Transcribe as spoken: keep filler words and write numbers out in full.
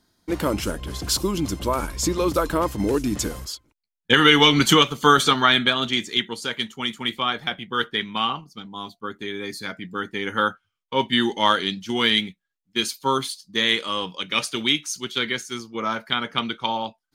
Contractors. Exclusions apply. See Lowe's dot com for more details. Hey everybody, welcome to Two Out the First. I'm Ryan Ballingy. It's April second, twenty twenty-five. Happy birthday, Mom. It's my mom's birthday today, so happy birthday to her. Hope you are enjoying this first day of Augusta weeks, which I guess is what I've kind of come to call